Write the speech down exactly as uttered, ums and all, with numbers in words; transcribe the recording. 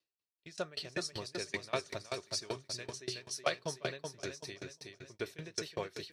Dieser Mechanismus der Signaltransduktion nennt sich Zwei-Komponenten-System und befindet sich häufig